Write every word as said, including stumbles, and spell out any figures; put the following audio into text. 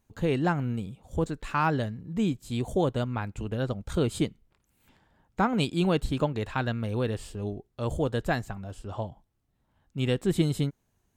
可以让你或是他人立即获得满足的那种特性。当你因为提供给他人美味的食物而获得赞赏的时候，你的自信心